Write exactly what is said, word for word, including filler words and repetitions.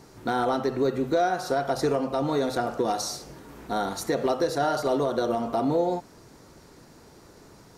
Nah, lantai dua juga saya kasih ruang tamu yang sangat luas. Nah, setiap lantai saya selalu ada ruang tamu.